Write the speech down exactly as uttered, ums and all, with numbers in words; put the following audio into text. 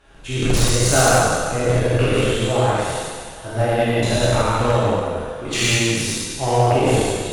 Jesus himself gave a gift to his wife, and they named her Pandora, which means all gifts.